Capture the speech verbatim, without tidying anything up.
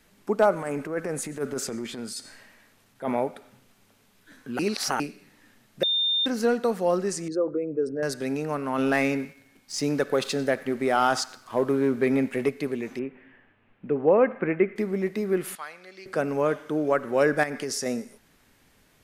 put our mind to it and see that the solutions come out. The result of all this ease of doing business, bringing on online, seeing the questions that you be asked, how do we bring in predictability? The word predictability will finally convert to what World Bank is saying.